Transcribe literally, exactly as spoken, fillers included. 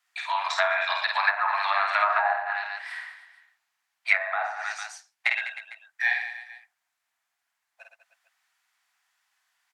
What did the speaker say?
y como no saben dónde ponerlo cuando van a trabajar, y además, además el,